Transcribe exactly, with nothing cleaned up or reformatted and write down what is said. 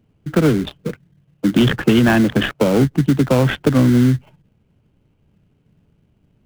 grösser. Und ich sehe eigentlich eine Spaltung in der Gastronomie.